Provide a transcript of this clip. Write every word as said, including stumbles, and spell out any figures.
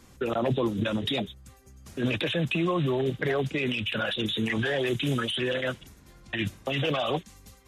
ciudadano colombiano tiene. En este sentido, yo creo que mientras el señor Benedetti no sea condenado,